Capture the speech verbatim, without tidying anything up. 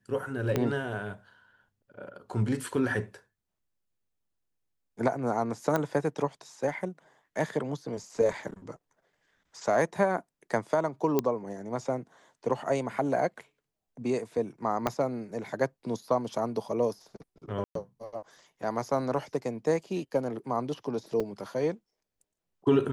رحنا مم. لقينا كومبليت في كل حتة. لا، انا انا السنه اللي فاتت رحت الساحل، اخر موسم الساحل بقى. ساعتها كان فعلا كله ضلمه، يعني مثلا تروح اي محل اكل بيقفل، مع مثلا الحاجات نصها مش عنده خلاص. اه، يعني مثلا رحت كنتاكي كان ال- ما عندوش كول سلو، متخيل؟ كل